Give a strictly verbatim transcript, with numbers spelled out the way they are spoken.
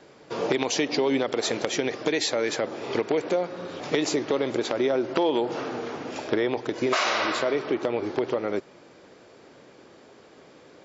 Hemos hecho hoy una presentación expresa de esa propuesta. El sector empresarial, todo, creemos que tiene que analizar esto y estamos dispuestos a analizar.